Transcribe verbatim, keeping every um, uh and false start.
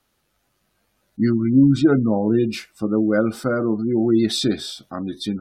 You use your knowledge for the welfare of the Oasis and its